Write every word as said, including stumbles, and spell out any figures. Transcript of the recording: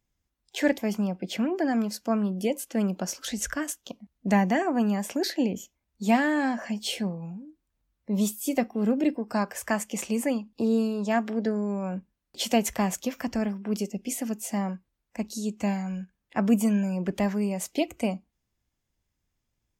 Черт возьми, почему бы нам не вспомнить детство и не послушать сказки? Да-да, вы не ослышались? Я хочу ввести такую рубрику, как «Сказки с Лизой», и я буду читать сказки, в которых будет описываться какие-то обыденные бытовые аспекты,